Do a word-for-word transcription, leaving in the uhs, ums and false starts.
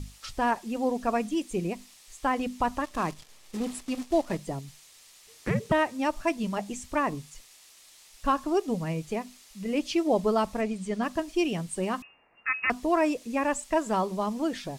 что его руководители стали потакать людским похотям. Это необходимо исправить. Как вы думаете, для чего была проведена конференция, о которой я рассказал вам выше?